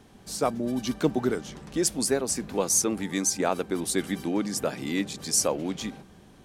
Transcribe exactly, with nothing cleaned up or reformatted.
SAMU de Campo Grande, que expuseram a situação vivenciada pelos servidores da rede de saúde